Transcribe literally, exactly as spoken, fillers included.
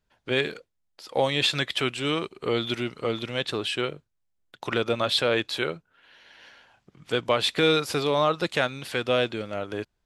Ve on yaşındaki çocuğu öldürü öldürmeye çalışıyor. Kuleden aşağı itiyor. Ve başka sezonlarda kendini feda ediyor neredeyse.